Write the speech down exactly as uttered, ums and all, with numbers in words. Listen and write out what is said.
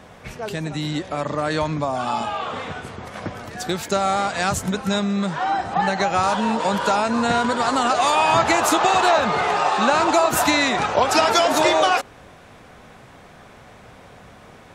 Kennedy Rayomba trifft da erst mit einem mit einer Geraden und dann äh, mit einem anderen. Oh, geht zu Boden! Langowski! Und Langowski macht!